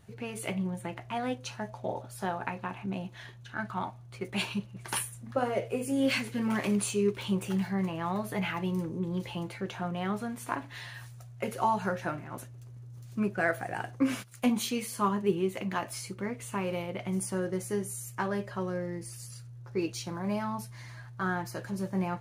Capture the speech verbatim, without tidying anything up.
toothpaste, and he was like, I like charcoal, so I got him a charcoal toothpaste. But Izzy has been more into painting her nails and having me paint her toenails and stuff. It's all her toenails. Let me clarify that. And she saw these and got super excited. And so this is L A Colors Create Shimmer Nails. Uh, so it comes with a nail